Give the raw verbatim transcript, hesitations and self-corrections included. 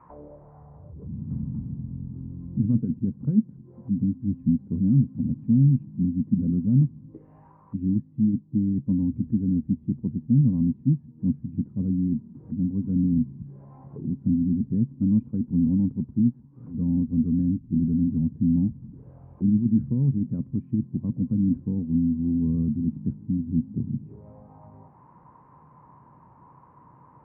Je m'appelle Pierre Streit, donc je suis historien de formation, j'ai fait mes études à Lausanne. J'ai aussi été pendant quelques années officier professionnel dans l'armée suisse, puis ensuite j'ai travaillé de nombreuses années au sein du D P S. Maintenant je travaille pour une grande entreprise dans un domaine qui est le domaine du renseignement. Au niveau du fort, j'ai été approché pour accompagner le fort au niveau euh, de l'expertise historique.